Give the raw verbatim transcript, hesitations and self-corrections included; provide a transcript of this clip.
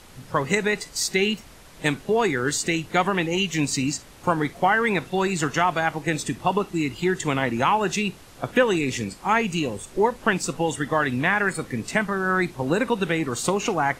prohibit state employers, state government agencies, from requiring employees or job applicants to publicly adhere to an ideology, affiliations, ideals, or principles regarding matters of contemporary political debate or social activism